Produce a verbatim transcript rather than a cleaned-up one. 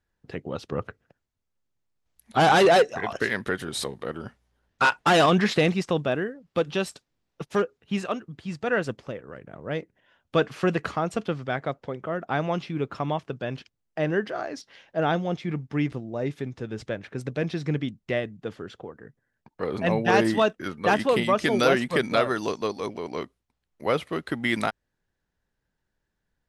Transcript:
take Westbrook. I, I, I Peyton Pritchard is still better. I, I understand he's still better, but just for he's un, he's better as a player right now, right? But for the concept of a backup point guard, I want you to come off the bench energized, and I want you to breathe life into this bench because the bench is going to be dead the first quarter. Bro, and no that's way. what no, that's what Russell you can never, you can never look look look look look. Westbrook could be not.